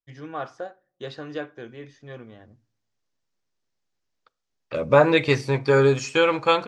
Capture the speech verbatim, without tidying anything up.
gücüm varsa yaşanacaktır diye düşünüyorum yani. Ya ben de kesinlikle öyle düşünüyorum kanka.